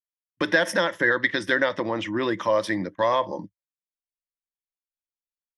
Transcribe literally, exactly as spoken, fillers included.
But that's not fair because they're not the ones really causing the problem.